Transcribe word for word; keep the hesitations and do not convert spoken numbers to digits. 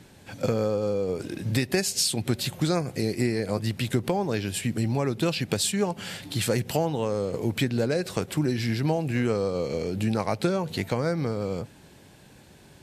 Euh, déteste son petit cousin et, et en dit pique-pendre, et je suis, mais moi l'auteur, je suis pas sûr qu'il faille prendre euh, au pied de la lettre tous les jugements du, euh, du narrateur, qui est quand même euh,